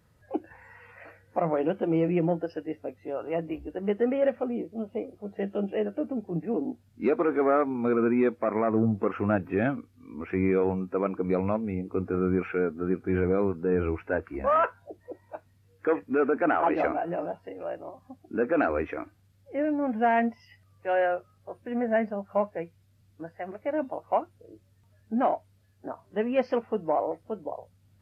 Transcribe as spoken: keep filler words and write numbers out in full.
Para voi no també hi havia molta satisfacció. Ja et dic, també també era feliç, no sé, potser doncs era tot un conjunt. Ja per acabar m'agradaria parlar d'un personatge, o sigui, on te van canviar el nom i en comptes de dir-se de dir-te Isabel, deies Eustàquia. Oh! Com, de, de què anava allò, això? Allò va ser, bueno... De què anava això? Eren uns anys, jo, els primers anys del hoquei, me sembla que era pel hoquei. No, no, devia ser el futbol, el futbol.